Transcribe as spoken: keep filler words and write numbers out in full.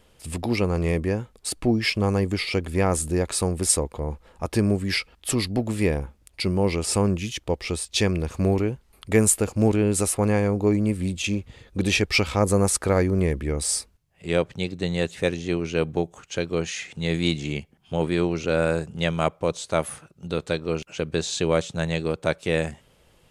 W górze na niebie spójrz na najwyższe gwiazdy, jak są wysoko, a ty mówisz, cóż Bóg wie, czy może sądzić poprzez ciemne chmury? Gęste chmury zasłaniają go i nie widzi, gdy się przechadza na skraju niebios. Job nigdy nie twierdził, że Bóg czegoś nie widzi. Mówił, że nie ma podstaw do tego, żeby zsyłać na niego takie